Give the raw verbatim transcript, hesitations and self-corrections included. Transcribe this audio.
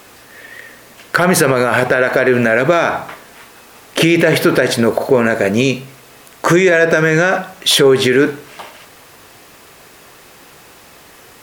神様が働かれるならば、聞いた人たちの心の中に悔い改めが生じる。